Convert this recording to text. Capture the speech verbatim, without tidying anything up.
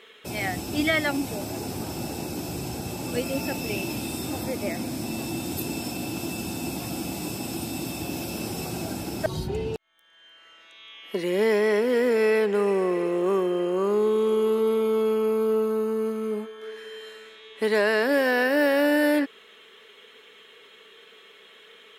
Ayan, tila lang po. Waiting sa plane. Over there. Renu Ren